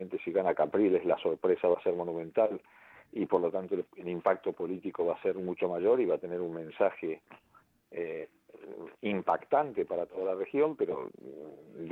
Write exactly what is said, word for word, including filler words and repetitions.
si gana Capriles la sorpresa va a ser monumental y por lo tanto el, el impacto político va a ser mucho mayor y va a tener un mensaje eh, impactante para toda la región, pero